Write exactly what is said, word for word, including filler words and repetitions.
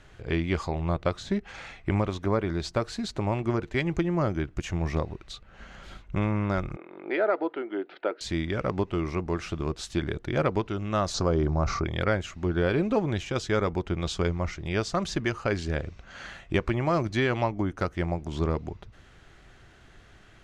ехал на такси, и мы разговаривали с таксистом, он говорит, я не понимаю, говорит, почему жалуются. Я работаю, говорит, в такси, я работаю уже больше двадцати лет. Я работаю на своей машине. Раньше были арендованы, сейчас я работаю на своей машине. Я сам себе хозяин. Я понимаю, где я могу и как я могу заработать.